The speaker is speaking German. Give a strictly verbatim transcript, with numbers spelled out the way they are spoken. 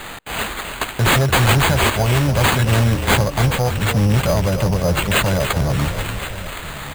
Es wird Sie sicher freuen, dass wir den verantwortlichen Mitarbeiter bereits gefeuert haben.